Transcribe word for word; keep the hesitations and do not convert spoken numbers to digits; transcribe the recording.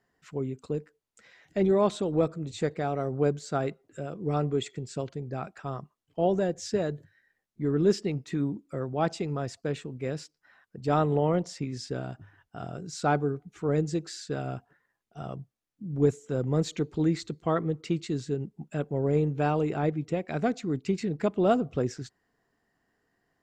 before you click. And you're also welcome to check out our website, uh, ron bush consulting dot com. All that said, you're listening to or watching my special guest, John Lawrence. He's uh, uh, cyber forensics uh, uh, with the Munster Police Department, teaches in, at Moraine Valley Ivy Tech. I thought you were teaching a couple other places.